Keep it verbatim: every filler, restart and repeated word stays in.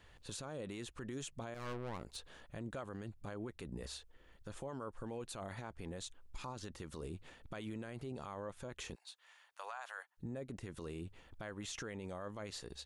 Society is produced by our wants, and government by wickedness. The former promotes our happiness positively by uniting our affections, the latter negatively by restraining our vices.